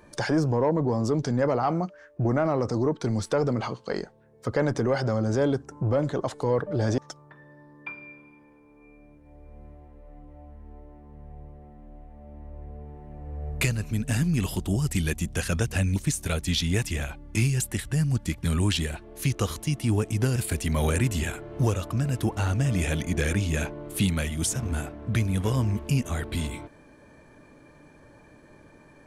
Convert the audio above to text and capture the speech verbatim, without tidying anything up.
تحديث برامج وأنظمة النيابة العامة بناء على تجربة المستخدم الحقيقية، فكانت الوحدة ولا زالت بنك الأفكار لهذه. كانت من أهم الخطوات التي اتخذتها في استراتيجياتها هي استخدام التكنولوجيا في تخطيط وإدارة مواردها ورقمنة أعمالها الإدارية فيما يسمى بنظام إي آر بي.